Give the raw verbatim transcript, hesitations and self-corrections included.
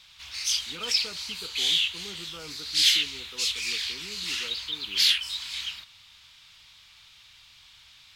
и рад сообщить о том, что мы ожидаем заключения этого соглашения в ближайшее время.